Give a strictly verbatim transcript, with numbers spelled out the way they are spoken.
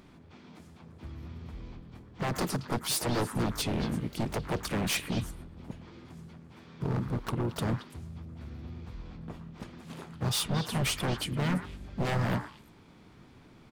Вот этот бы пистолет найти, какие-то патрончики. Было бы круто. Посмотрим, что у тебя. Ага.